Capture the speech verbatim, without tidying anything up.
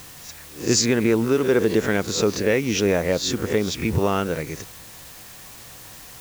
This is going to be a little bit of a different episode today. Usually I have super famous people on that I get to